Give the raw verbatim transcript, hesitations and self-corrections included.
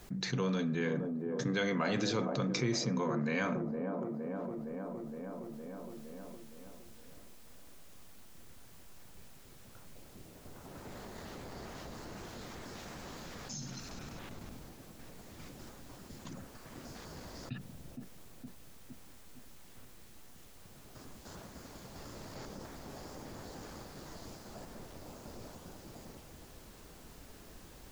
뒤로는 이제 굉장히 많이 드셨던 케이스인 것 같네요.